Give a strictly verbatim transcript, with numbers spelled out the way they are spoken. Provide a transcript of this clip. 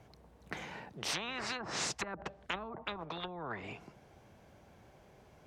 Jesus stepped out of glory